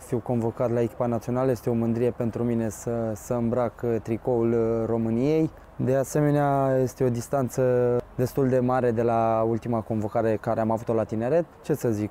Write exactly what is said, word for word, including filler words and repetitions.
Fiu convocat la echipa națională este o mândrie pentru mine să, să îmbrac tricoul României. De asemenea, este o distanță destul de mare de la ultima convocare care am avut-o la tineret. Ce să zic,